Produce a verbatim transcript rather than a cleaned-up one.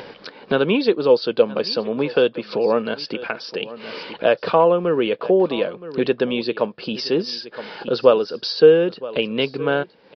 Now, the music was also done by someone we've heard before on Nasty Pasty, uh, Carlo Maria Cordio, who did the music on Pieces, as well as Absurd, Enigma,